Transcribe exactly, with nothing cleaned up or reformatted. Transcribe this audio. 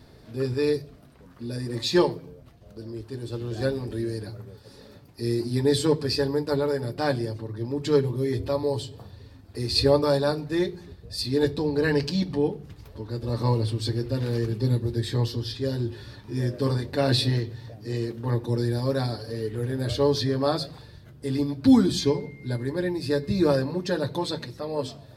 desde la dirección del Ministerio de Desarrollo Social en Rivera. Eh, y en eso especialmente hablar de Natalia, porque mucho de lo que hoy estamos eh, llevando adelante, si bien es todo un gran equipo, porque ha trabajado la subsecretaria, la directora de Protección Social, el director de calle, eh, bueno, coordinadora eh, Lorena Jones y demás, el impulso, la primera iniciativa de muchas de las cosas que estamos